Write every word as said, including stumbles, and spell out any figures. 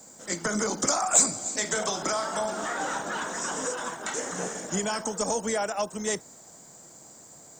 Ik ben Wil Bra... Ik ben Wil Braakman. Hierna komt de hoogbejaarde oud-premier...